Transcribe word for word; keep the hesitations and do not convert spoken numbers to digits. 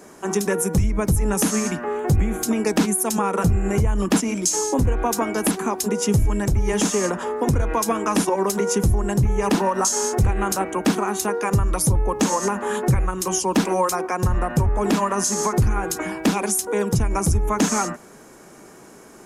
anje ndadzidiva dzina swiri beef ningadisa mara nne yanotili ombrapa vanga cup ndichifuna ndiyashela ombrapa vanga zolo ndichifuna ndiyarola kana ndatokrasha kana ndasokotola kana ndosotola kana ndatokonyola zibva khani ngari spam changa zibva khani